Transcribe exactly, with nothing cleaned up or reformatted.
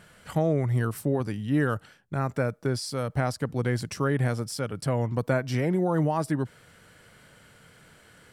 tone here for the year. Not that this uh, past couple of days of trade hasn't set a tone, but that January W A S D report